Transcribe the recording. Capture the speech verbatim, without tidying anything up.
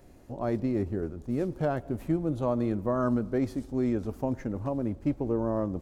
idea here that the impact of humans on the environment basically is a function of how many people there are on the